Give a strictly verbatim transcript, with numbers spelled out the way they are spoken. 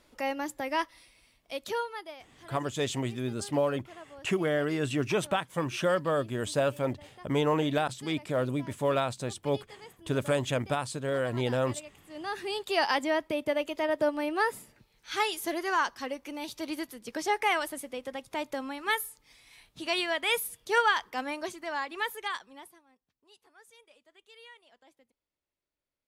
Conversation with you this morning. Two areas. You're just back from Cherbourg yourself, and I mean only last week or the week before last I spoke to the French ambassador and he announced. はい、それでは軽くね一人ずつ自己紹介をさせていただきたいと思います。比嘉優愛です。今日は画面越しではありますが皆様に楽しんでいただけるように私たち